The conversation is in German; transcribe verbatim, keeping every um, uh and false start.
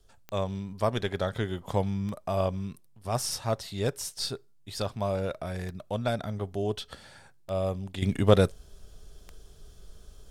ähm, war mir der Gedanke gekommen, ähm, was hat jetzt, ich sag mal, ein Online-Angebot ähm, gegenüber der